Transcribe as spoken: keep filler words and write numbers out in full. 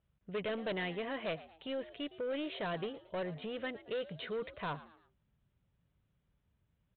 विडंबना यह है कि उसकी पूरी शादी और जीवन एक झूठ था।